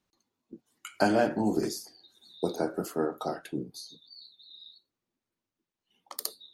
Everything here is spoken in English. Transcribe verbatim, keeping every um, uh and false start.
I like movies, but I prefer cartoons.